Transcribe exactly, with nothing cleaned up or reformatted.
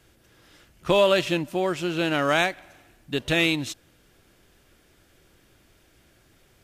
Coalition forces in Iraq detained